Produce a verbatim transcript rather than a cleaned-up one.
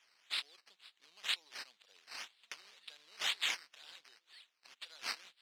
conforto e uma solução para isso. E da necessidade de trazer